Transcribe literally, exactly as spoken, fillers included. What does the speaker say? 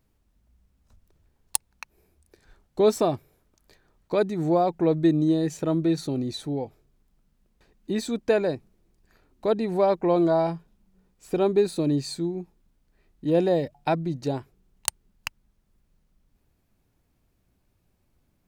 Kosa Côte d'Ivoire kúlɔ be niɛ sran be sɔni suɔ. Isu tɛlɛ Côte d'Ivoire kúlɔ ŋga sran be sɔni su yɛlɛ Abidjan.